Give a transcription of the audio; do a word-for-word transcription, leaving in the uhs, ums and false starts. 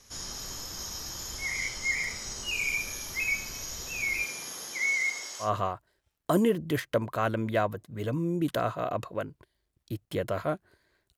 सेवाः अनिर्दिष्टं कालं यावत् विलम्बिताः अभवन् इत्यतः